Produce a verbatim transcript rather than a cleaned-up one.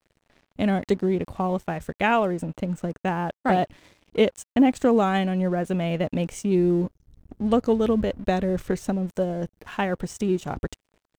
an art degree to qualify for galleries and things like that. Right. But it's an extra line on your resume that makes you look a little bit better for some of the higher prestige opportunities.